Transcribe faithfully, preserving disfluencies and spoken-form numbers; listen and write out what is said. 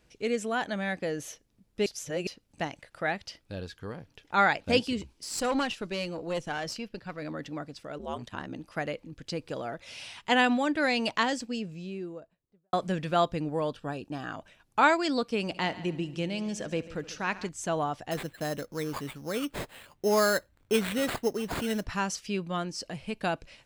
It is Latin America's biggest bank, correct? That is correct. All right. Thank, Thank you. you so much for being with us. You've been covering emerging markets for a long time, and credit in particular. And I'm wondering, as we view the developing world right now, are we looking at the beginnings of a protracted sell-off as the Fed raises rates, or is this what we've seen in the past few months, a hiccup